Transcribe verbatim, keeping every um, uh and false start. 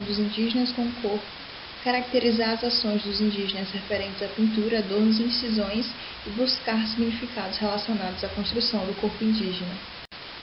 dos indígenas com o corpo, caracterizar as ações dos indígenas referentes à pintura, adornos e incisões e buscar significados relacionados à construção do corpo indígena.